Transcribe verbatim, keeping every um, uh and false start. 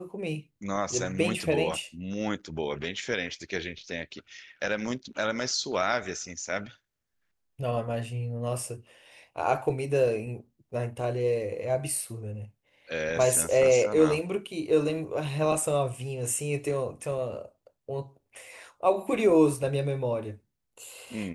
Eu comi. Ele Nossa, é é bem muito boa, diferente. muito boa, bem diferente do que a gente tem aqui. Ela é muito, ela é mais suave, assim, sabe? Não, imagino. Nossa, a a comida em- na Itália é, é absurda, né? É Mas é, eu sensacional. lembro que, eu lembro, a relação a vinho, assim, eu tenho, tenho uma- um- algo curioso na minha memória. Hum.